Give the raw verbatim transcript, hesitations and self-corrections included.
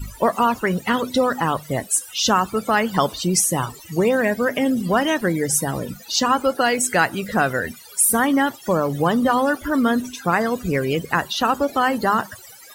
or offering outdoor outfits, Shopify helps you sell. Wherever and whatever you're selling, Shopify's got you covered. Sign up for a one dollar per month trial period at Shopify dot com.